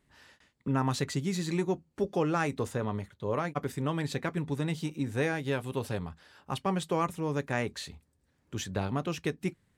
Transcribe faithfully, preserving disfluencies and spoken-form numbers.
Να μας εξηγήσεις λίγο πού κολλάει το θέμα μέχρι τώρα, απευθυνόμενοι σε κάποιον που δεν έχει ιδέα για αυτό το θέμα. Ας πάμε στο άρθρο δεκαέξι του Συντάγματος και τι